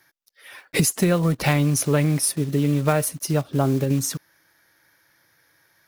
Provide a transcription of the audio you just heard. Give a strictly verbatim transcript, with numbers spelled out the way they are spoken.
He still retains links with the University of London's